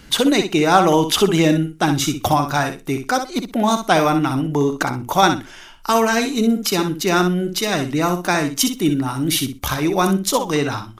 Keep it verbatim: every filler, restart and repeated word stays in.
春的街仔路出现，但是看起来就甲一般台湾人无同款。后来因渐渐才会了解，这群人是排湾族的人。